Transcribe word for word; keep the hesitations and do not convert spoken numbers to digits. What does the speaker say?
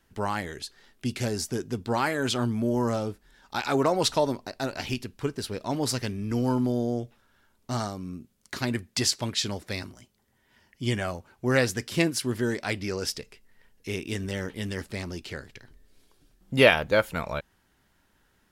Briars, because the, the Briars are more of, I, I would almost call them, I, I hate to put it this way, almost like a normal um, kind of dysfunctional family, you know, whereas the Kents were very idealistic in their in their family character. Yeah, definitely.